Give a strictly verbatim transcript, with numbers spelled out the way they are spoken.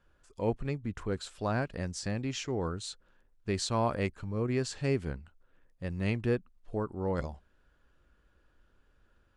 opening betwixt flat and sandy shores, they saw a commodious haven, and named it Port Royal.